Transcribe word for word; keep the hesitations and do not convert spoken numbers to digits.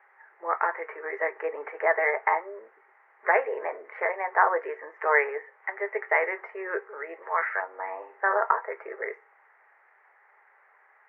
more author tubers are getting together and writing and sharing anthologies and stories. I'm just excited to read more from my fellow author tubers.